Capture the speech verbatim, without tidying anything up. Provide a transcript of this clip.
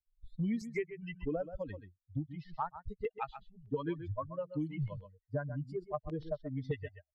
Sluice গেটগুলি খোলার ফলে দুটি ষাট থেকে আশি ফুট জলের ঝর্ণা তৈরি হয়, যা নিচের পাথরের সাথে মিশে যায়।